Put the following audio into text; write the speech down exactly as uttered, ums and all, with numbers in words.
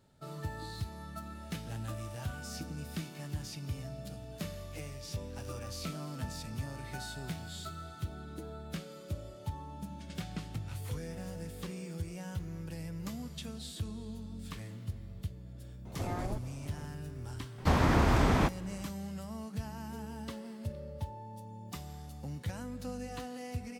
La Navidad significa nacimiento, es adoración al Señor Jesús. Afuera de frío y hambre muchos sufren, cuando mi alma tiene un hogar, un canto de alegría.